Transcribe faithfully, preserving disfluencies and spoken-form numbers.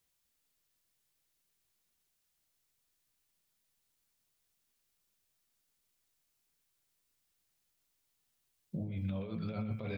Uy, no, la- me parece